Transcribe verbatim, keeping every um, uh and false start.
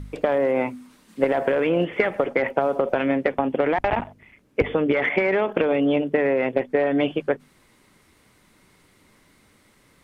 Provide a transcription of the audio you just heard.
de, de la provincia porque ha estado totalmente controlada. Es un viajero proveniente de la Ciudad de México.